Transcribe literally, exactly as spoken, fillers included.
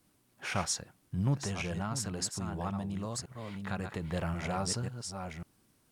șase. Nu te jena să le spui oamenilor care te deranjează